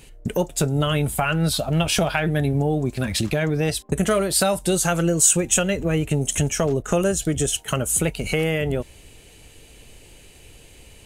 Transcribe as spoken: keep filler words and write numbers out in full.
up to nine fans. I'm not sure how many more we can actually go with this. The controller itself does have a little switch on it where you can control the colors. We just kind of flick it here and you'll